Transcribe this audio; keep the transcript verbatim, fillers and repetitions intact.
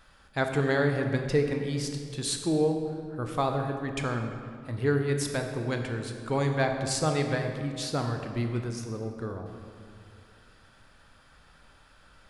After Mary had been taken east to school, her father had returned, and here he had spent the winters, going back to Sunnybank each summer to be with his little girl.